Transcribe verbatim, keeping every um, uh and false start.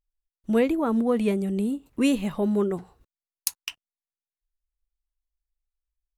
Mweri wa Muoria nyoni wi heho muno.